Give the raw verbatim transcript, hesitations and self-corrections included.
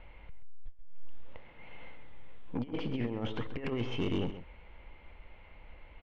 Дети девяностых, первые серии.